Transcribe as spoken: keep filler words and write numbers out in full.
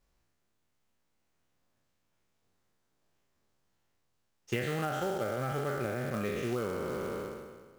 Tiene una sopa, una sopa que le hacen con leche y huevo.